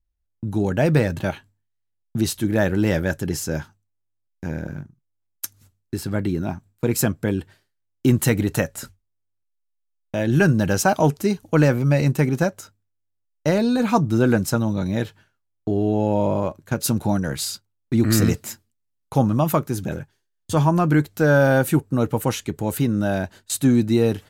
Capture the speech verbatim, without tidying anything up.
går deg bedre hvis du greier å leve etter disse, uh, disse verdiene. For eksempel integritet. Uh, lønner det seg alltid å leve med integritet? Eller hadde det lønt seg noen ganger å cut some corners og jukse mm. litt? Kommer man faktisk bedre? Så han har brukt uh, fjorten år på å forske på å finne studier,